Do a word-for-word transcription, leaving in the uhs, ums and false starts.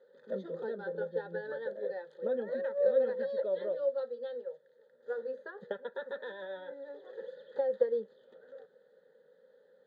Nem sok hagymát rakjál bele, mert nem fog elfogyni. Nagyon kicsi kavra. Nem jó, Gabi, nem jó. Rak vissza. Kezd el így.